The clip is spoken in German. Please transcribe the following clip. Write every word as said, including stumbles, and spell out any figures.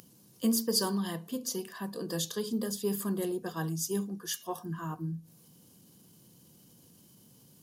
Insbesondere Herr Piecyk hat unterstrichen, dass wir von der Liberalisierung gesprochen haben.